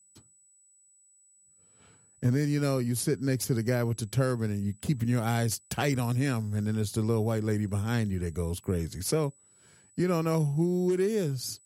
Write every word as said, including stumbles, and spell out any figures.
And then, you know, you sit next to the guy with the turban and you're keeping your eyes tight on him. And then there's the little white lady behind you that goes crazy. So you don't know who it is.